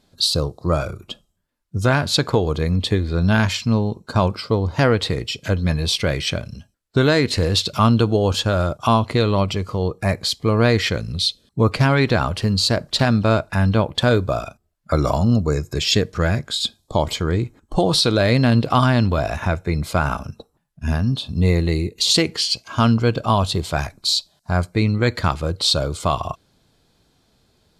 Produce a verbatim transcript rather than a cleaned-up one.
Silk Road. That's according to the National Cultural Heritage Administration. The latest underwater archaeological explorations were carried out in September and October. Along with the shipwrecks, pottery, porcelain and ironware have been found, and nearly six hundred artifacts have been recovered so far.